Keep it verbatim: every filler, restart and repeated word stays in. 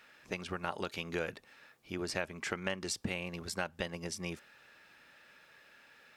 Things were not looking good. He was having tremendous pain. He was not bending his knee.